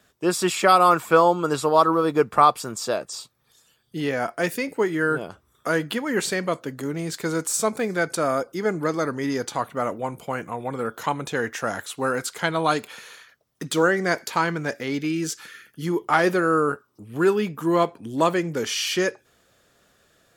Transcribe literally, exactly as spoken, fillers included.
this is shot on film, and there's a lot of really good props and sets. Yeah, I think what you're... Yeah. I get what you're saying about the Goonies, because it's something that uh, even Red Letter Media talked about at one point on one of their commentary tracks, where it's kind of like, during that time in the eighties, you either really grew up loving the shit